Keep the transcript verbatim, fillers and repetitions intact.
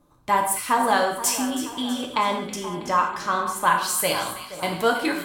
That's hello, T E N D dot com slash sale, and book your